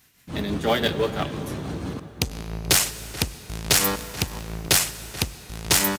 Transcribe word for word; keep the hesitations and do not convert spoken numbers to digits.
and enjoy that workout.